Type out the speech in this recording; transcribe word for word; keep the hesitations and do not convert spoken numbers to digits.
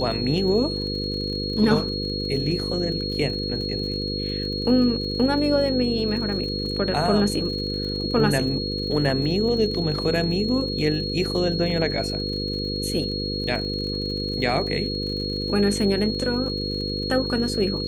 ¿Tu amigo? No. ¿El hijo del quién? No entendí. Un, un amigo de mi mejor amigo. Por, ah, por así. Por una, así. Un amigo de tu mejor amigo y el hijo del dueño de la casa. Sí. Ya. Ya, ok. Bueno, el señor entró, está buscando a su hijo.